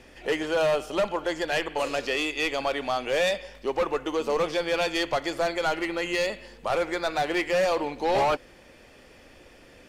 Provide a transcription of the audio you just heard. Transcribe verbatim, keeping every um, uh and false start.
एक slum protection act बनना चाहिए, एक हमारी मांग है। झोपड़पट्टी को संरक्षण देना चाहिए। पाकिस्तान के नागरिक नहीं है, भारत के नागरिक है और उनको